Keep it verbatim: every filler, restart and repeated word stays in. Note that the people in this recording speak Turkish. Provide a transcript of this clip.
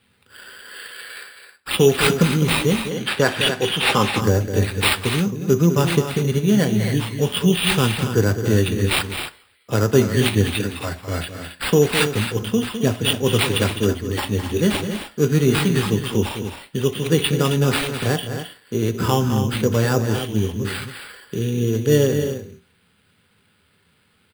Soğuk akım iyisi yaklaşık otuz santigrat derecede sıkılıyor. Öbür bahsettiğim meridiyen yüz otuz santigrat derecede sıkılıyor. Arada yüz derece fark var. Soğuk sıkım otuz, yaklaşık oda sıcaklığı gibi düşünebiliriz. Öbürü ise yüz otuz. yüz otuzda içinde amino asitler e, kalmamış ve bayağı bozuluyormuş. E, ve